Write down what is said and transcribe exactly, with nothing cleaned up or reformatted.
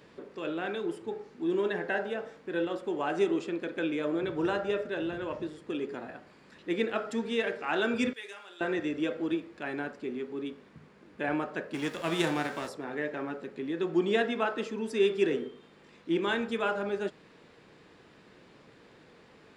तो अल्लाह ने उसको उन्होंने हटा दिया, फिर अल्लाह उसको वाज़े रोशन कर कर लिया, उन्होंने भुला दिया, फिर अल्लाह ने वापस उसको लेकर आया। लेकिन अब चूँकि एक आलमगीर पैगाम अल्लाह ने दे दिया पूरी कायनात के लिए, पूरी क़यामत तक के लिए, तो अब ये हमारे पास में आ गया क़यामत तक के लिए। तो बुनियादी बातें शुरू से एक ही रही। ईमान की बात हमेशा